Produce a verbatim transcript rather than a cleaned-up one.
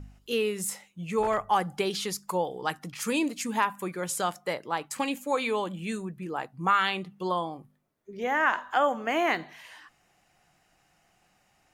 is your audacious goal? Like the dream that you have for yourself that like twenty-four-year-old you would be like mind blown. Yeah. Oh, man.